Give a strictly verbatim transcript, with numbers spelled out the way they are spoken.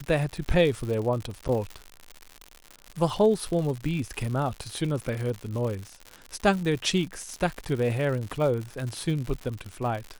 they had to pay for their want of thought. The whole swarm of bees came out as soon as they heard the noise, stung their cheeks, stuck to their hair and clothes, and soon put them to flight.